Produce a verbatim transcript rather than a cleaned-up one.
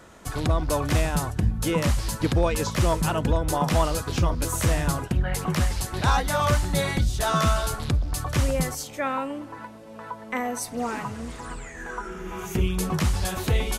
Colombo now, yeah, your boy is strong. I don't blow my horn, I let the trumpet sound. Lion Nation, we are strong as one. Sing, say,